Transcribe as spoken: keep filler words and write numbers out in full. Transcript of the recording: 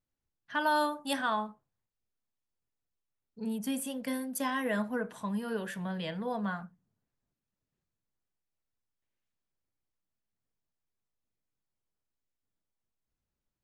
Hello，你好，你最近跟家人或者朋友有什么联络吗？